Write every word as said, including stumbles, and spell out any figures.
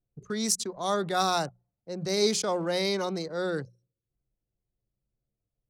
priests to our God, and they shall reign on the earth.